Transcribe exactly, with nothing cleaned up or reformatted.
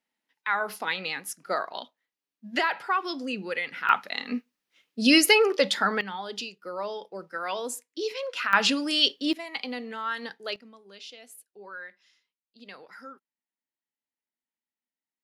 our finance girl. That probably wouldn't happen. Using the terminology girl or girls, even casually, even in a non like malicious or, you know, hurt